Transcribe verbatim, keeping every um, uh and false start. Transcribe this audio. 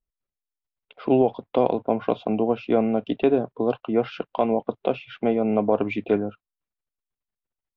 Шул вакытта Алпамша Сандугач янына китә дә болар кояш чыккан вакытта чишмә янына барып җитәләр.